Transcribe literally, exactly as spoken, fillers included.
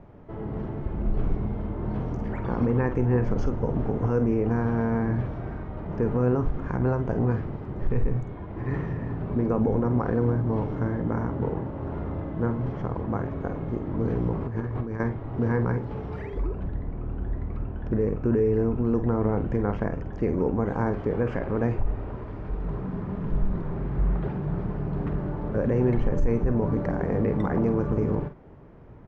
Ở bên này tình hình sản xuất gốm cũng hơi bị là tuyệt vời luôn, hai mươi lăm tấn này. Mình có bốn năm bảy luôn rồi, một hai ba bốn năm sáu bảy tám chín mười một mười hai mười hai mười hai máy. Tôi để tôi để lúc, lúc nào rảnh thì nó sẽ chuyển gốm vào ai chuyển đất sét vào đây. Ở đây mình sẽ xây thêm một cái cái để máy nhân vật liệu.